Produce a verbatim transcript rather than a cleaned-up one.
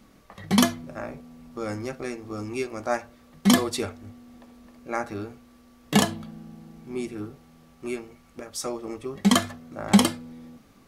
Đấy, vừa nhấc lên vừa nghiêng ngón tay, tô trưởng, la thứ, mi thứ, nghiêng bẹp sâu xuống một chút. Đấy.